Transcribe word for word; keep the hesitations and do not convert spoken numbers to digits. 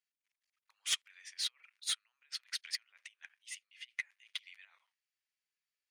Como su predecesor, su nombre es una expresión latina y significa equilibrado.